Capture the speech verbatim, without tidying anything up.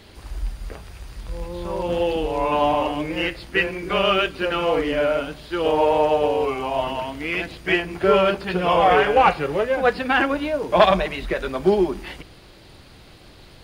So long, it's been good to know you. So long, it's been good to know you. All right, watch it, will you? What's the matter with you? Oh, maybe he's getting in the mood.